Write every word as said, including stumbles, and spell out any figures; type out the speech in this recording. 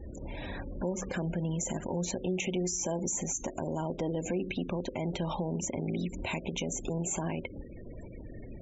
Both companies have also introduced services that allow delivery people to enter homes and leave packages inside.